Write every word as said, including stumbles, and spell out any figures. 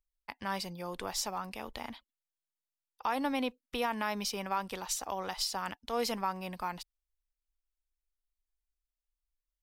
naisen joutuessa vankeuteen. Aino meni pian naimisiin vankilassa ollessaan toisen vangin kanssa.